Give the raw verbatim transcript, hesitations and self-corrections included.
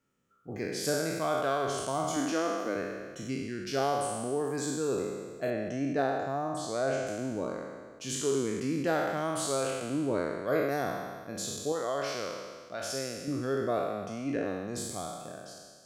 We'll get seventy-five dollars sponsored job credit to get your jobs more visibility at Indeed.com slash Blue Wire. Just go to Indeed.com slash Blue Wire right now and support our show by saying you heard about Indeed on this podcast.